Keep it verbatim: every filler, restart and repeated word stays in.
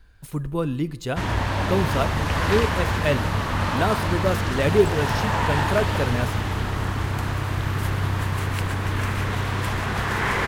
football लीगच्या कंसात AFL Las Vegas ग्लॅडिएटर्सशी कंत्राट करण्यास